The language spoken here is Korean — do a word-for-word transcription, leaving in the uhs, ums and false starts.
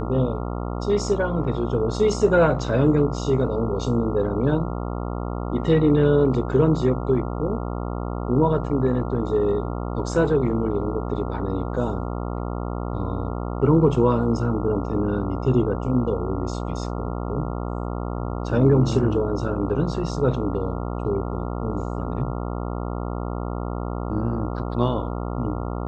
네, 스위스랑 대조죠. 스위스가 자연 경치가 너무 멋있는 데라면 이태리는 이제 그런 지역도 있고 로마 같은 데는 또 이제 역사적 유물 이런 것들이 많으니까 어, 그런 거 좋아하는 사람들한테는 이태리가 좀 더 어울릴 수도 있을 것 같고 자연 경치를 좋아하는 사람들은 스위스가 좀 더 좋을 것 같고 그러네요. 음, 그렇구나. 음.